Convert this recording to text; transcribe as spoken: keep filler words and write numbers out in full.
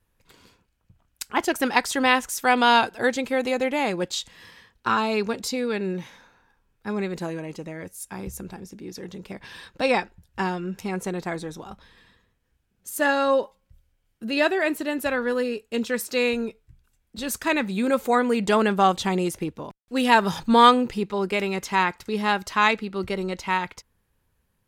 I took some extra masks from uh, urgent care the other day, which I went to, and I won't even tell you what I did there. It's I sometimes abuse urgent care. But yeah, um, hand sanitizer as well. So the other incidents that are really interesting just kind of uniformly don't involve Chinese people. We have Hmong people getting attacked. We have Thai people getting attacked.